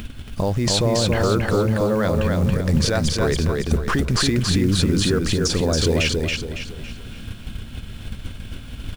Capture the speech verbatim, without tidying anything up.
All he saw and heard going on around him exasperated the preconceived views of his European civilization.